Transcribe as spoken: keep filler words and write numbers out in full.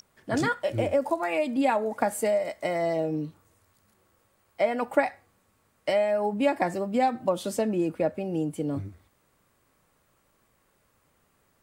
na na e ko ba ye di a wo ka se em e no kre eh obi aka se obi a bo so se me ekua pin ni nti no